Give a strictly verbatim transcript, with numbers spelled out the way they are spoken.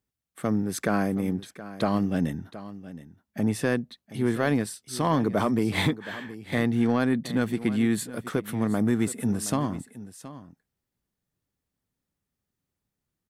from this guy from named this guy Don Lennon. Don Lennon. And he said and he, he was writing a song about me, song about me. And he wanted to know if he could use a clip from one of my movies in the song. In the song.